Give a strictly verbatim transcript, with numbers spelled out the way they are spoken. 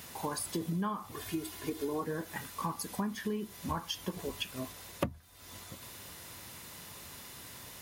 Corse did not refuse the papal order and consequently marched to Portugal.